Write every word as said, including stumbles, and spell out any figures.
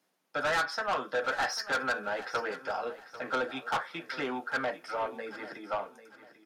Byddai absenoldeb yr esgyrnynnau clywedol yn golygu colli cliw cymedrol neu ddifrifol.